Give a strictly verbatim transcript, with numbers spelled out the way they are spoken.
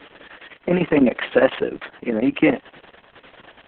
anything excessive. You know, you can't